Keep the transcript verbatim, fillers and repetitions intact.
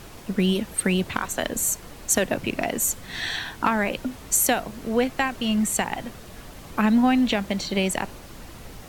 three free passes. So dope, you guys. All right. So with that being said, I'm going to jump into today's episode.